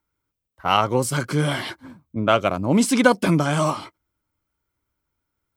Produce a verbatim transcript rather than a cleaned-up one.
タゴサク、だから飲みすぎだってんだよ。